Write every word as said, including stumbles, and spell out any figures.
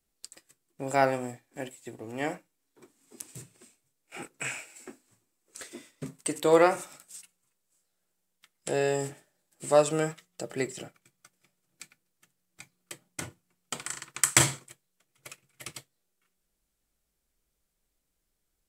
βγάλαμε αρκετή βρωμιά. Και τώρα ε, βάζουμε τα πλήκτρα.